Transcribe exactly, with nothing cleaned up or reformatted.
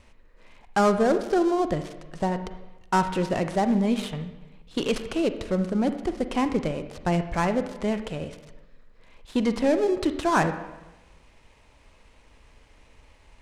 Although so modest that, after the examination, he escaped from the midst of the candidates by a private staircase, he determined to try